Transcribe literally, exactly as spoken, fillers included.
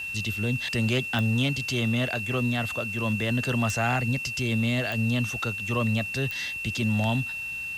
positif lañ Tëngéej am ñeenti téeméer ak juróom-ñaar fukk ak juróom benn Kër Massar ñetti téeméer ak ñeent fukk ak juróom-ñett Pikine moom